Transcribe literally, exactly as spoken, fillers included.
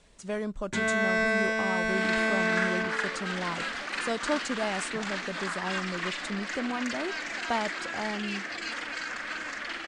It's very important to know who you are, where you're from, and where you fit in life. So till today, I still have the desire and the wish to meet them one day, but um,